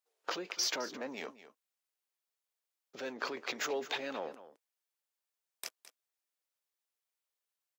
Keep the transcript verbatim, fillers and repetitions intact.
Click Start menu. Then click Control Panel.